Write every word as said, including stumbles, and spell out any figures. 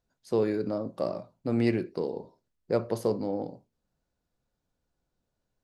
そういうなんかの見ると、やっぱその、